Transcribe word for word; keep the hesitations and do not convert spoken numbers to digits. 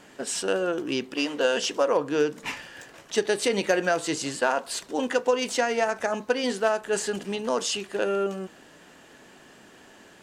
să îi prindă și, mă rog, cetățenii care mi-au sesizat spun că poliția i-a cam prins, dar că sunt minori și că